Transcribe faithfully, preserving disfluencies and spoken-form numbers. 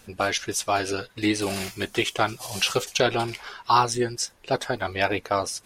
beispielsweise Lesungen mit Dichtern und Schriftstellern Asiens, Lateinamerikas